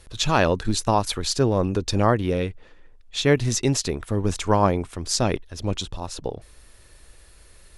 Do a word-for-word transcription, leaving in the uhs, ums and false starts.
The child, whose thoughts were still on the Thénardier, shared his instinct for withdrawing from sight as much as possible.